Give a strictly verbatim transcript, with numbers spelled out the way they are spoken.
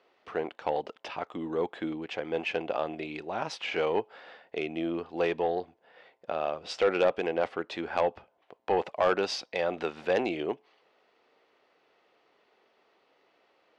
print called Takuroku, which I mentioned on the last show, a new label uh, started up in an effort to help both artists and the venue.